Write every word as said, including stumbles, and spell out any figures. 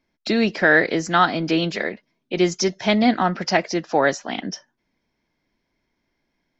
Duiker is not endangered; it is dependent on protected forest land.